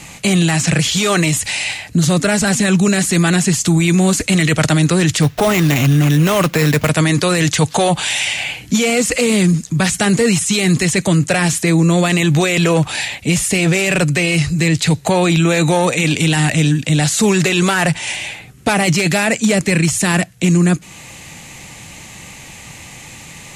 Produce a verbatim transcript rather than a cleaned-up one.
en las regiones. Nosotras hace algunas semanas estuvimos en el departamento del Chocó, en, en el norte del departamento del Chocó, y es eh, bastante diciente ese contraste. Uno va en el vuelo, ese verde del Chocó y luego el, el, el, el azul del mar, para llegar y aterrizar en una